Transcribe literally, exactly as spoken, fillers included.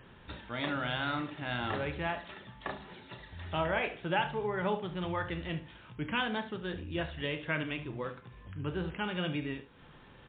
Spraying around town. You like that? All right, so that's what we're hoping is going to work, and, and we kind of messed with it yesterday, trying to make it work, but this is kind of going to be the